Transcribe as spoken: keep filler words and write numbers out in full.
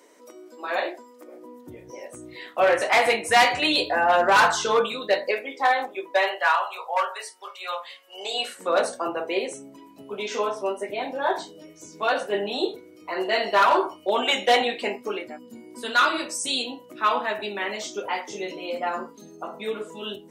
Am I right? Yes. Yes. Alright, so as exactly uh, Raj showed you that every time you bend down, you always put your knee first on the base. Could you show us once again, Raj? Yes. First the knee and then down, only then you can pull it up. So now you've seen how have we managed to actually lay down a beautiful